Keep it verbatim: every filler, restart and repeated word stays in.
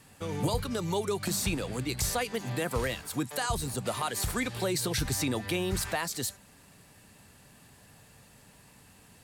Welcome to Modo Casino, where the excitement never ends, with thousands of the hottest free-to-play social casino games, fastest